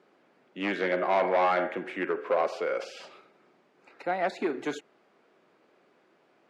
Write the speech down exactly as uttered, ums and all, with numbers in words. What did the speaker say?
using an online computer process. Can I ask you just